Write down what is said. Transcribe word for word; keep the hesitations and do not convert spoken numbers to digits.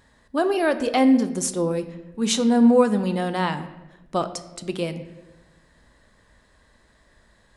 When we are at the end of the story, we shall know more than we know now. But, to begin,